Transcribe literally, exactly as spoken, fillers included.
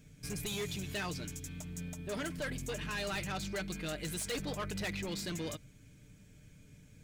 since the year two thousand. The one hundred thirty foot high lighthouse replica is the staple architectural symbol of